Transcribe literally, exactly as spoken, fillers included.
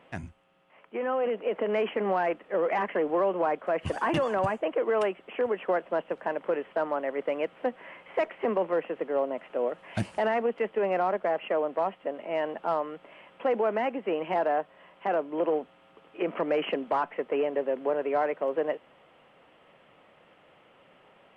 And you know, it is, it's a nationwide, or actually worldwide question. I don't know. I think it really, Sherwood Schwartz must have kind of put his thumb on everything. It's a sex symbol versus a girl next door. I, and I was just doing an autograph show in Boston, and um, Playboy magazine had a had a little information box at the end of the, one of the articles, and it